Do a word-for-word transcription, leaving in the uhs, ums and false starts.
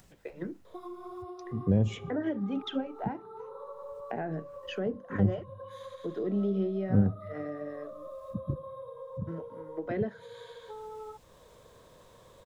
فاهم؟ ماشي. انا هديك شويه اكت آه شويه حاجات وتقول لي هي آه مبالغ